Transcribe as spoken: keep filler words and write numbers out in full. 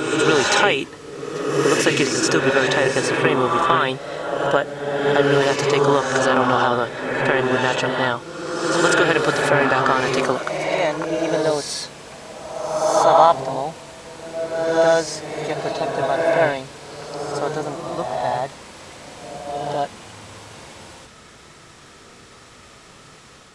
it's really tight. It looks like it can still be very tight against the frame, it'll be fine, but I'd really have to take a look because I don't know how the fairing would match up now. So let's go ahead and put the fairing back on and take a look. And even though it's suboptimal, it does get protected by the fairing, so it doesn't look bad, but